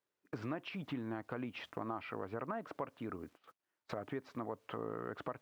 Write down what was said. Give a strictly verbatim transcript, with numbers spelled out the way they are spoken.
значительное количество нашего зерна экспортируется. Соответственно, вот экспорт